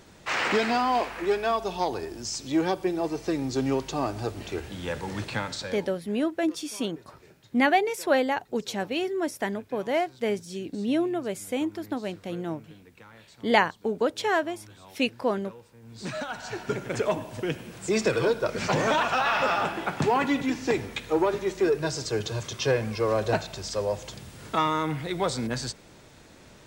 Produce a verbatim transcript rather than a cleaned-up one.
You're now, you're now the Hollies. You have been other things in your time, haven't you? Yeah, but we can't say... De dois mil e vinte e cinco. Na Venezuela, o chavismo está no poder desde mil novecentos e noventa e nove. Lá, Hugo Chávez ficou no... He's never heard that before. Why did you think, or why did you feel it necessary to have to change your identity so often? Um, it wasn't necessary.